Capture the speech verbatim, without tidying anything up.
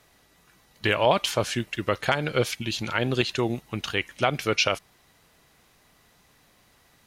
Der Ort verfügt über keine öffentlichen Einrichtungen und trägt landwirtschaftliche